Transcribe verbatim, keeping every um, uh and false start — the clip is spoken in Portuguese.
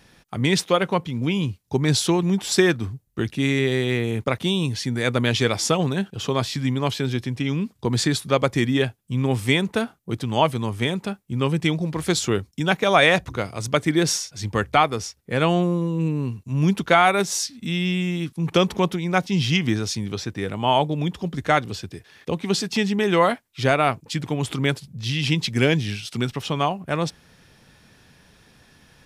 A minha história com a Pinguim começou muito cedo, porque para quem assim, é da minha geração, né? Eu sou nascido em mil novecentos e oitenta e um, comecei a estudar bateria em noventa, oitenta e nove, noventa e noventa e um como professor. E naquela época, as baterias as importadas eram muito caras e um tanto quanto inatingíveis assim de você ter. Era algo muito complicado de você ter. Então o que você tinha de melhor, que já era tido como instrumento de gente grande, instrumento profissional, eram as